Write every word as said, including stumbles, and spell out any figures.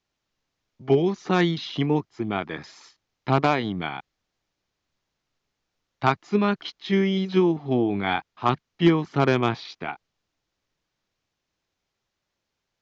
防災下妻です。ただいま。竜巻注意情報が発表されました。